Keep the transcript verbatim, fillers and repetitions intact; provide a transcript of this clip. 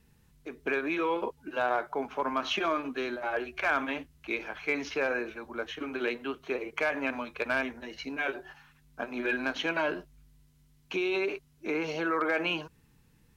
eh, previó la conformación de la ARICAME, que es Agencia de Regulación de la Industria del Cáñamo y Cannabis Medicinal a nivel nacional, que es el organismo